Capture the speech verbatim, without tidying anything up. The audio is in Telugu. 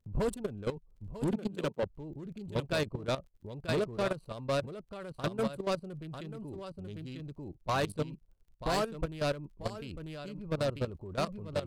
భోజనంలో ఉడికించిన పప్పు, ఉడికించిన వంకాయ కూర, వంకాయ ములక్కాడ సాంబార్, ములక్కాడ అన్నం సువాసన పెంచేందుకు సువాసన పెంచేందుకు పాయసం, పాల్ పనియారం, పాల్ పనియారం పదార్థాలు కూడా